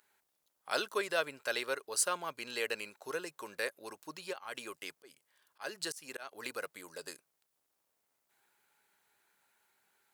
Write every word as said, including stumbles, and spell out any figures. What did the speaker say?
அல் கொய்தாவின் தலைவர் Osama bin லேடனின் குரலை கொண்ட ஒரு புதிய ஆடியோ டேப்பை அல் ஜசீரா ஒளிபரப்பியுள்ளது.